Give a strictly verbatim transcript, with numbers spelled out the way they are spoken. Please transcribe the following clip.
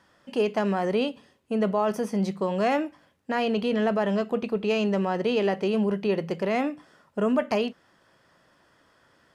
ஏற்ற மாதிரி இந்த பால்ஸை செஞ்சுக்கோங்க. நான் இன்றைக்கி நல்லா பாருங்கள் குட்டி குட்டியாக இந்த மாதிரி எல்லாத்தையும் உருட்டி எடுத்துக்கிறேன். ரொம்ப டைட்